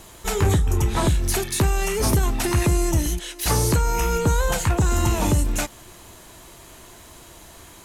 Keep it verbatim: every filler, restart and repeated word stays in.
To try and stop it for so long.